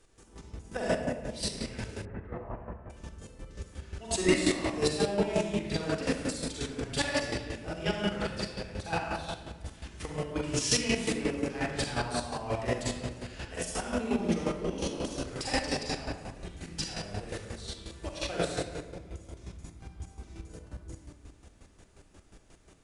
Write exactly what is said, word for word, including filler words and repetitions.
Once it is right, there's no way you can tell the difference between the protected and the unprotected habitats. From what we can see and feel, the habitats are identical. It's only when we draw water onto the protected town that you can tell the difference. Watch closely.